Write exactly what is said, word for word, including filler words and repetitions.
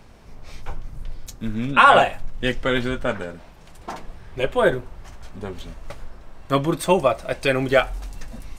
Mhm, ale... Jak pojedeš retardér? Nepojedu. Dobře. No budu couvat, ať to jenom udělá.